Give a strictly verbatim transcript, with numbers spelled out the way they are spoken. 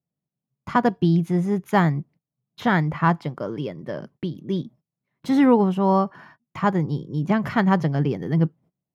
他的鼻子是占占他整个脸的比例，就是如果说他的你你这样看他整个脸的那个